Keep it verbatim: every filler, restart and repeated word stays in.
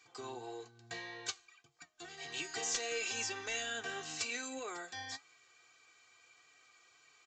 gold. And you could say he's a man of few words,